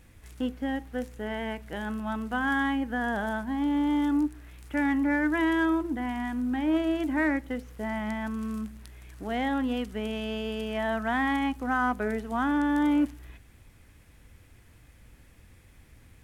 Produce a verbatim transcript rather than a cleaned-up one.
He took the second one by the hand, turned her round and made her to stand. Will ye be a rank robber's wife?